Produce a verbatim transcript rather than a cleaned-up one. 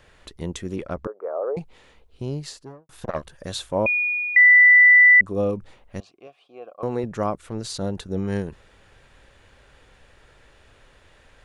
into the upper gallery, he still felt as far the globe as if he had only dropped from the sun to the moon.